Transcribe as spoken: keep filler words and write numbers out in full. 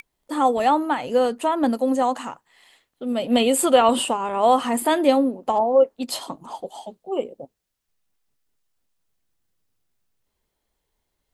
它我要买一个专门的公交卡，就每每一次都要刷，然后还三点五刀一程，好好贵的。